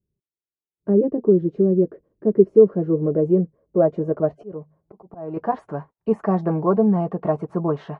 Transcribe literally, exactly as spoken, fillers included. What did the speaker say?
А я такой же человек, как и все, хожу в магазин, плачу за квартиру, покупаю лекарства, и с каждым годом на это тратится больше.